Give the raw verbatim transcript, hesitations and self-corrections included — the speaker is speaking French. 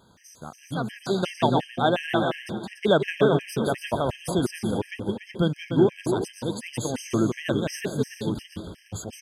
C'est le